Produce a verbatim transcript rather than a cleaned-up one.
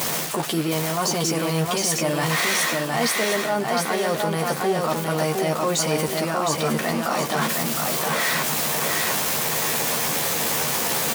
Kukivien ja lasinsirujen keskellä, väistellen rantaan ajautuneita puukappaleita ja pois heitettyjä autonrenkaita.